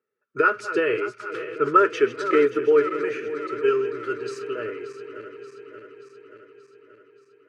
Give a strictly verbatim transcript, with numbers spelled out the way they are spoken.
That day, the merchant gave the boy permission to build the displays.